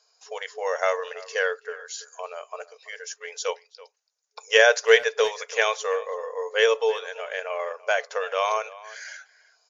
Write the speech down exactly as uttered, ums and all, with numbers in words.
forty-four, however many characters on a on a computer screen. So, yeah, it's great that those accounts are, are, are available and are, and are back turned on.